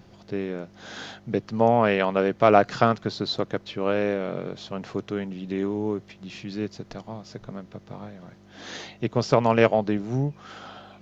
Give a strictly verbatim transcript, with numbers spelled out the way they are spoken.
porté euh, bêtement et on n'avait pas la crainte que ce soit capturé euh, sur une photo, une vidéo et puis diffusé, et cetera. C'est quand même pas pareil. Ouais. Et concernant les rendez-vous,